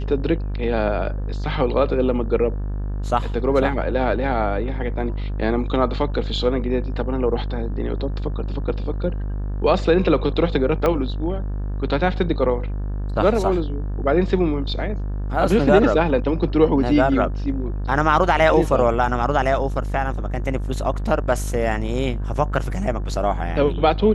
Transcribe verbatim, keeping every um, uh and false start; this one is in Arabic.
تدرك هي الصح والغلط غير لما تجربها. صح التجربه صح ليها ليها ليها اي حاجه تانية. يعني انا ممكن اقعد افكر في الشغلانه الجديده دي، طب انا لو رحت الدنيا، وتقعد تفكر تفكر تفكر، واصلا انت لو كنت رحت جربت اول اسبوع كنت هتعرف تدي قرار. صح جرب اول صح اسبوع وبعدين سيبه ومش عادي. انا خلاص بشوف الدنيا نجرب سهله، انت ممكن تروح وتيجي نجرب. وتسيبه. انا معروض عليا الدنيا اوفر، سهله. والله انا معروض عليا اوفر فعلا في مكان تاني، فلوس اكتر، بس يعني ايه، هفكر في كلامك بصراحه طب يعني. ابعتهولي.